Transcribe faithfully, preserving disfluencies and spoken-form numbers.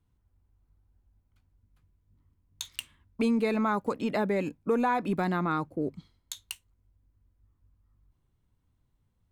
Ɓingel maako ɗiɗaɓel ɗo laaɓi bana maako.